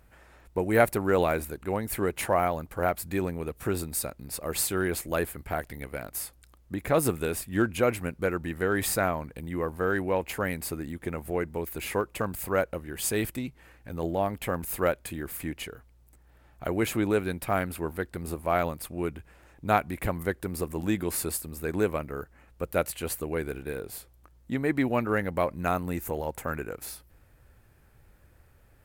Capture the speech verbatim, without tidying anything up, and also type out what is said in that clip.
But we have to realize that going through a trial and perhaps dealing with a prison sentence are serious life-impacting events. Because of this, your judgment better be very sound and you are very well trained so that you can avoid both the short-term threat of your safety and the long-term threat to your future. I wish we lived in times where victims of violence would not become victims of the legal systems they live under, but that's just the way that it is. You may be wondering about non-lethal alternatives.